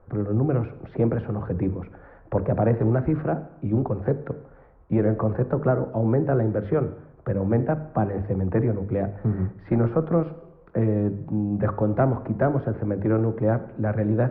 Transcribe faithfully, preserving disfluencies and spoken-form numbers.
Pero los números siempre son objetivos, porque aparece una cifra y un concepto. Y en el concepto, claro, aumenta la inversión, pero aumenta para el cementerio nuclear. Uh-huh. Si nosotros eh, descontamos, quitamos el cementerio nuclear, la realidad